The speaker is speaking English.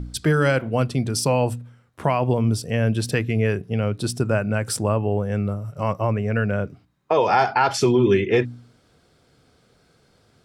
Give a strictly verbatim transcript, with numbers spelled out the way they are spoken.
spirit, wanting to solve problems, and just taking it, you know, just to that next level in uh, on, on the internet. Oh, absolutely. It